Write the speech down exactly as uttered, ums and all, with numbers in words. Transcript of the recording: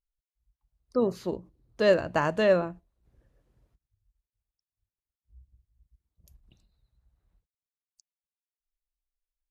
杜甫。对了，答对了。